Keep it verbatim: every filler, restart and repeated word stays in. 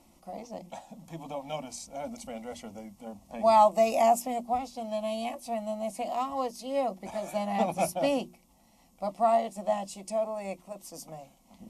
Crazy. People don't notice, oh, that's Fran Drescher. They, they're paying. Well, they ask me a question, then I answer, and then they say, oh, it's you, because then I have to speak. But prior to that, she totally eclipses me.